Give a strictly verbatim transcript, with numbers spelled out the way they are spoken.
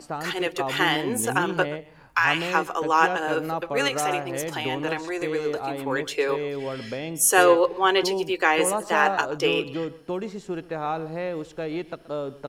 kind of depends, um, but I have a lot of really exciting things planned that I'm really, really looking forward to. So wanted to give you guys that update.